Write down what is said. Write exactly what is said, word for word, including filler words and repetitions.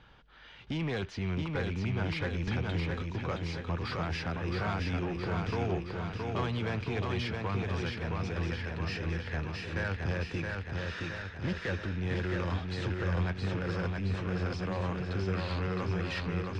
E-mail címünk e-mail pedig mivel segíthetünk kukac marosvásárhelyi rádió pont ro. Amennyiben kérdésük van ezeken az elérhetőségeken, feltehetik. Mit kell tudni erről a szupernek nevezett influenza törzsről, amely ismét